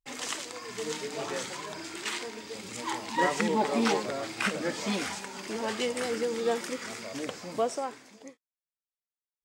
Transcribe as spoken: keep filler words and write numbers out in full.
Merci beaucoup. Merci. Je vous en prie. Bonsoir.